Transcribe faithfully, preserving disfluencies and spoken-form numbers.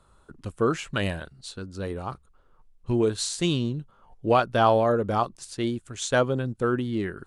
"The first man," said Zadok, "who has seen what thou art about to see for seven and thirty years."